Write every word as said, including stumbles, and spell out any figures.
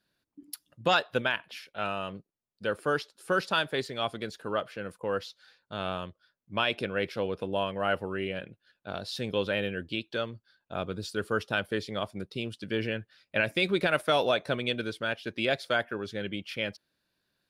but the match, um, their first first time facing off against Corruption, of course. Um, Mike and Rachel with a long rivalry and uh, singles and inner geekdom. Uh, but this is their first time facing off in the teams division. And I think we kind of felt like coming into this match that the X Factor was going to be Chance